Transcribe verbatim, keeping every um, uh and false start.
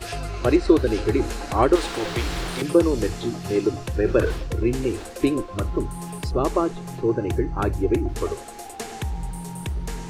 பரிசோதனைகளில் otoscopy, tympanometry, மேலும் weber, Rinne, ping மற்றும் ஸ்வாபாச் சோதனைகள் ஆகியவை உட்படும்.